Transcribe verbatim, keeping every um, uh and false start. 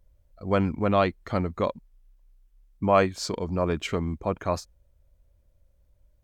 when when I kind of got my sort of knowledge from podcasts